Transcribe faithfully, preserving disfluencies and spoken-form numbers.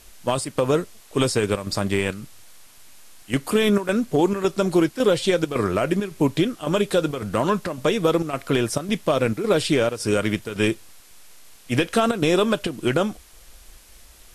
வாசிப்பவர் குலசேகரம் சஞ்சயன். யுக்ரைனுடன் போர் நிறுத்தம் குறித்து ரஷ்ய அதிபர் விளாடிமிர் புட்டின் அமெரிக்க அதிபர் டொனால்டு டிரம்பை வரும் நாட்களில் சந்திப்பார் என்று ரஷ்ய அரசு அறிவித்தது. இதற்கான நேரம் மற்றும் இடம்